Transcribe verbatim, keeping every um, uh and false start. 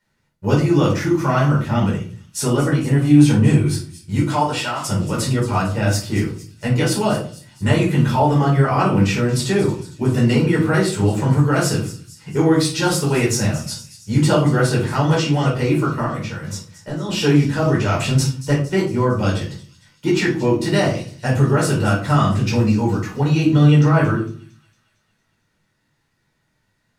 Whether you love true crime or comedy, celebrity interviews or news, you call the shots on what's in your podcast queue. And guess what? Now you can call them on your auto insurance too, with the Name Your Price tool from Progressive. It works just the way it sounds. You tell Progressive how much you want to pay for car insurance, and they'll show you coverage options that fit your budget. Get your quote today at Progressive dot com to join the over twenty-eight million drivers.